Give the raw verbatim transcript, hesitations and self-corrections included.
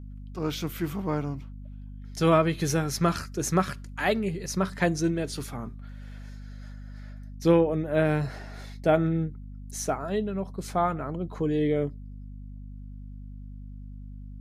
Da ist schon viel vorbei dann. So habe ich gesagt, es macht, es macht eigentlich, es macht keinen Sinn mehr zu fahren. So, und äh, dann ist der eine noch gefahren, der andere Kollege.